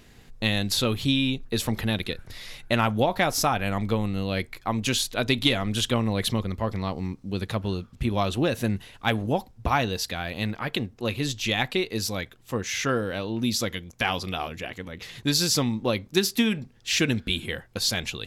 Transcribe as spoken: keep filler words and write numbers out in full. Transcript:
And so he is from Connecticut. And I walk outside and I'm going to like, I'm just, I think, yeah, I'm just going to like smoke in the parking lot with, with a couple of people I was with. And I walk by this guy and I can, like, his jacket is like, for sure, at least like a thousand dollar jacket. Like, this is some, like, this dude shouldn't be here, essentially.